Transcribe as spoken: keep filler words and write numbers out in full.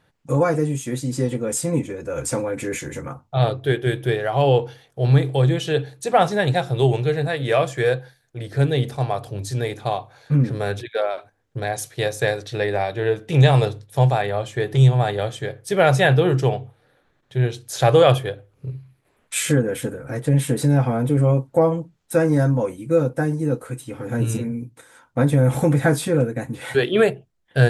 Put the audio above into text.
额外再去学习一些这个心理学的相关知识，是吗？啊，对对对，然后我们我就是基本上现在你看很多文科生他也要学理科那一套嘛，统计那一套，什嗯。么这个什么 S P S S 之类的啊就是定量的方法也要学，定义方法也要学，基本上现在都是这种，就是啥都要学。嗯是的，是的，还真是。现在好像就是说，光钻研某一个单一的课题，好像已嗯。经完全混不下去了的感觉。对，因为呃，